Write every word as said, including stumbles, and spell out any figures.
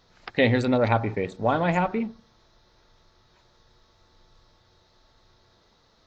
Okay, here's another happy face. Why am I happy?